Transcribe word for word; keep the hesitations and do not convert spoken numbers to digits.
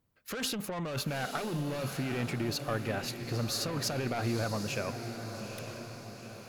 First and foremost, Matt, I would love for you to introduce our guest because I'm so excited about who you have on the show.